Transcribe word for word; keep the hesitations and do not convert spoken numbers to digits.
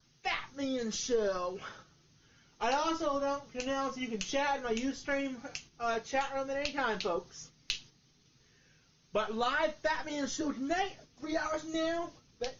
Fat Man Show. I also don't announce you can chat in my Ustream uh, chat room at any time, folks. But live Fat Man Show tonight, three hours now. But